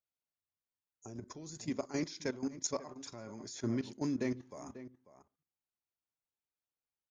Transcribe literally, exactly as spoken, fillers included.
Eine positive Einstellung zur Abtreibung ist für mich undenkbar.